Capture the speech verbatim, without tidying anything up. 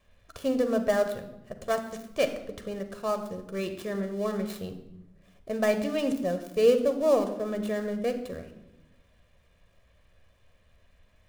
Kingdom of Belgium had thrust a stick between the cogs of the great German war machine, and by doing so saved the world from a German victory.